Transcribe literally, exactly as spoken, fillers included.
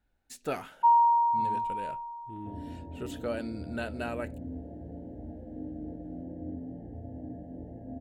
Stra. Ni vet vad det är. Mm. Så ska en nä- nära